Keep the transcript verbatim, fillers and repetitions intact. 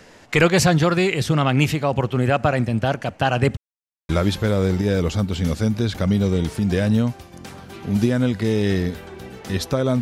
Creo que Sant Jordi es una magnífica oportunidad para intentar captar adeptos. La víspera del Día de los Santos Inocentes, camino del fin de año, un día en el que está el